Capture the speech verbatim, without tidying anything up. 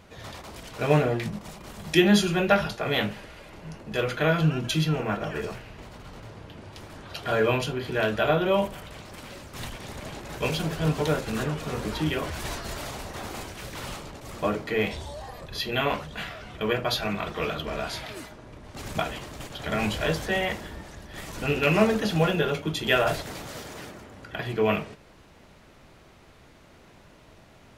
Pero bueno, tiene sus ventajas también. Te los cargas muchísimo más rápido. A ver, vamos a vigilar el taladro. Vamos a empezar un poco a defendernos con el cuchillo. Porque si no, lo voy a pasar mal con las balas. Vale, nos cargamos a este. Normalmente se mueren de dos cuchilladas. Así que bueno.